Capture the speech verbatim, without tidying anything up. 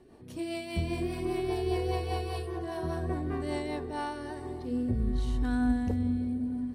King, on their bodies shine.